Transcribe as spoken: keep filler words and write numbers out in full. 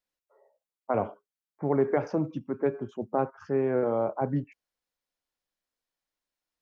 Alors, pour les personnes qui peut-être ne sont pas très, heu, habituées